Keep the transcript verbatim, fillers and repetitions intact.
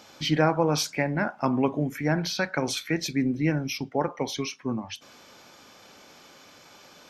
Girava l'esquena amb la confiança que els fets vindrien en suport dels seus pronòstics.